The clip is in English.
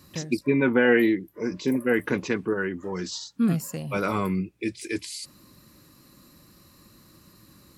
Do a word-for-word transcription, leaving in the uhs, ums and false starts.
it's in a very it's in a very contemporary voice. Hmm. I see. But um, it's it's